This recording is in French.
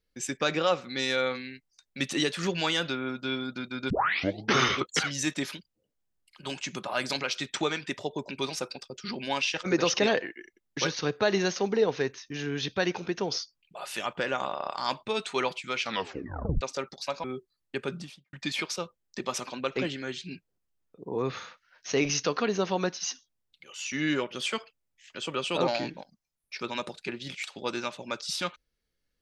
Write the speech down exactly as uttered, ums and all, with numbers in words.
c'est pas grave, mais euh, mais il y a toujours moyen de, de, de, de, de optimiser tes fonds. Donc tu peux par exemple acheter toi-même tes propres composants, ça coûtera toujours moins cher. Mais dans ce cas-là, je ouais. saurais pas les assembler en fait, je j'ai pas les compétences. Bah fais appel à, à un pote ou alors tu vas chez un info, t'installes pour cinquante, euh, y a pas de difficulté sur ça. T'es pas cinquante balles près, Et... j'imagine. Oh, ça existe encore les informaticiens? Bien sûr, bien sûr. Bien sûr, bien sûr, ah, dans, okay. dans... tu vas dans n'importe quelle ville, tu trouveras des informaticiens.